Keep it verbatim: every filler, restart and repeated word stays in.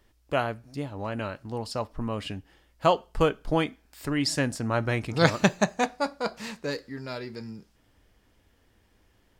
Uh, yeah, why not? A little self-promotion. Help put zero point three cents in my bank account. That you're not even